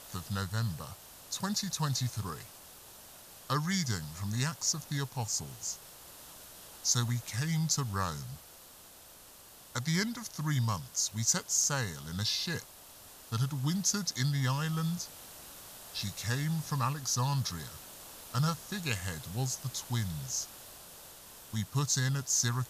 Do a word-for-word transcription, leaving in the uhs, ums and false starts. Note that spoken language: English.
fifth of November, twenty twenty-three. A reading from the Acts of the Apostles. So we came to Rome. At the end of three months, we set sail in a ship that had wintered in the island. She came from Alexandria, and her figurehead was the twins. We put in at Syracuse